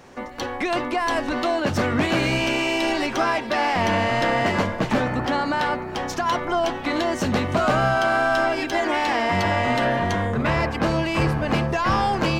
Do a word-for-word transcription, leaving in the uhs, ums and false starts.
Good guys with bullets are really quite bad. The truth will come out. Stop, look, and listen before you've been had. The magic policeman, he don't